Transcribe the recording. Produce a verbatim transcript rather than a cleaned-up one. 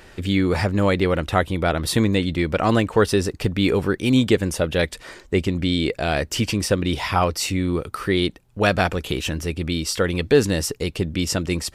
If you have no idea what I'm talking about, I'm assuming that you do, but online courses could be over any given subject. They can be uh, teaching somebody how to create web applications. It could be starting a business. It could be something